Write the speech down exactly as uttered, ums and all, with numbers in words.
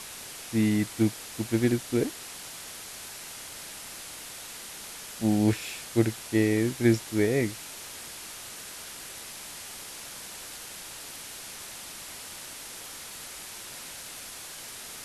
Sí, ¿tú, tú prefieres tu ex? Ush, ¿por qué? Pero es tu ex.